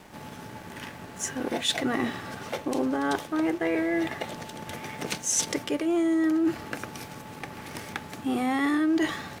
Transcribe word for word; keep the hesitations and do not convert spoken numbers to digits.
So we're just gonna hold that right there, stick it in, and